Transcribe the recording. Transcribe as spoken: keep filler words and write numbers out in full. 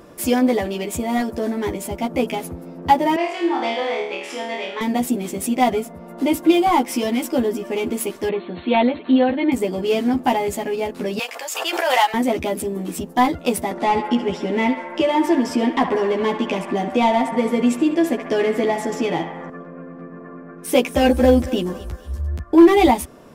de la Universidad Autónoma de Zacatecas, a través de un modelo de detección de demandas y necesidades, despliega acciones con los diferentes sectores sociales y órdenes de gobierno para desarrollar proyectos y programas de alcance municipal, estatal y regional que dan solución a problemáticas planteadas desde distintos sectores de la sociedad. Sector productivo. Una de las